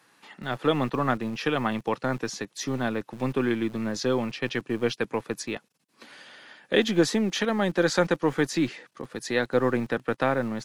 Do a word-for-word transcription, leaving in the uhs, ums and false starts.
Ne aflăm într-una din cele mai importante secțiuni ale Cuvântului lui Dumnezeu în ceea ce privește profeția. Aici găsim cele mai interesante profeții, profeții a căror interpretare nu este